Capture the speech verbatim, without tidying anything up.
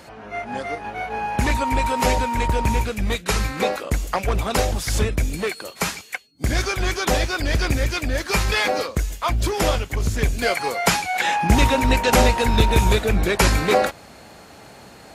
Nigga, nigga, nigga, nigga, nigga, nigga, nigga, nigga. I'm one hundred percent nigga. Nigga, nigga, nigga, nigga, nigga, nigga, nigga. I'm two hundred percent nigga. Nigga, nigga, nigga, nigga, nigga, nigga, nigga.